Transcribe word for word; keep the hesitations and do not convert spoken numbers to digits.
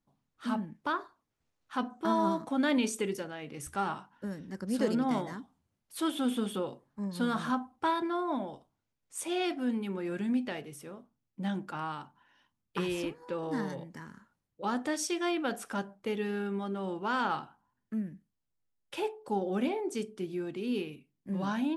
葉っうん。ぱ葉っぱをあ粉にしてるじゃないですか。あ、うん。なんかそ緑みたいな。の、そうそうそうそう。うんうそのんうん。葉っぱの成分にもよるみたいですよ。なんか、あ、そえっうなんと、だ。私が今使ってるものは、うん。結構オレンジっていうより、うん。ワイン